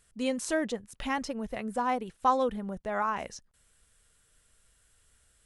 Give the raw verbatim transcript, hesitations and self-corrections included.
The insurgents, panting with anxiety, followed him with their eyes.